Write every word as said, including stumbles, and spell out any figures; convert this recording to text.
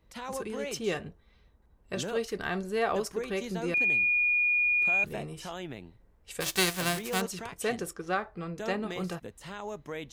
zu irritieren. Er spricht in einem sehr ausgeprägten Dialekt. Ich verstehe vielleicht zwanzig Prozent des Gesagten und dennoch unter